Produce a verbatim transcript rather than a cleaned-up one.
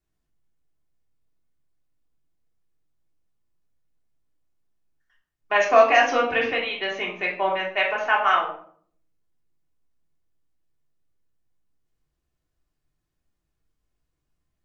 Mas qual que é a sua preferida, assim, que você come até passar mal?